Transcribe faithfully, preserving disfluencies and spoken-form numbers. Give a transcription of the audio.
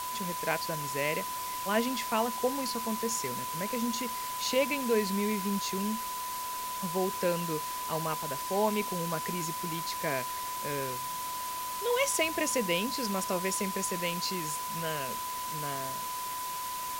o Retrato da Miséria. Lá a gente fala como isso aconteceu, né? Como é que a gente chega em dois mil e vinte e um voltando ao mapa da fome, com uma crise política, uh, não é sem precedentes, mas talvez sem precedentes na, na,